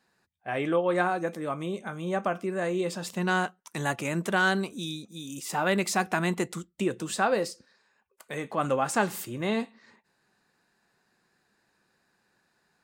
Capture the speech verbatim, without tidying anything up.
Ahí luego ya, ya te digo, a mí, a mí a partir de ahí, esa escena en la que entran y, y saben exactamente, tú, tío, tú sabes, eh, cuando vas al cine,